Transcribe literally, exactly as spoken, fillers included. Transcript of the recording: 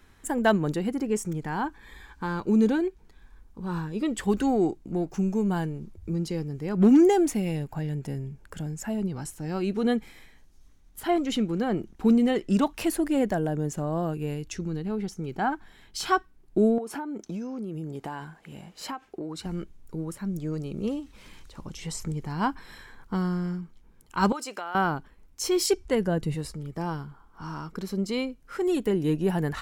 상담 먼저 해드리겠습니다. 아, 오늘은 와 이건 저도 뭐 궁금한 문제였는데요. 몸냄새에 관련된 그런 사연이 왔어요. 이분은 사연 주신 분은 본인을 이렇게 소개해달라면서 예, 주문을 해오셨습니다. 샵 오삼육님입니다. 예, 샵 오삼육님이 적어주셨습니다. 아, 아버지가 칠십 대가 되셨습니다. 아, 그래서인지 흔히들 얘기하는